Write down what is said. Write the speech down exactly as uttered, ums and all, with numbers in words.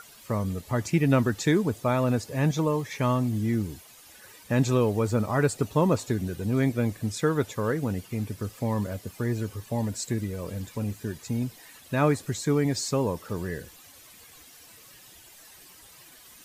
from the Partita number two with violinist Angelo Xiang Yu. Angelo was an artist diploma student at the New England Conservatory when he came to perform at the Fraser Performance Studio in twenty thirteen. Now he's pursuing a solo career.